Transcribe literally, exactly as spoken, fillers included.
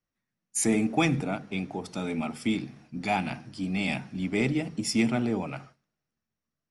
Se encuentra en Costa de Marfil, Ghana, Guinea, Liberia y Sierra Leona.